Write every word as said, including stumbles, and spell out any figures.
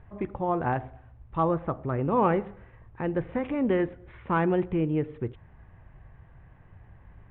we call as power supply noise, and the second is simultaneous switch.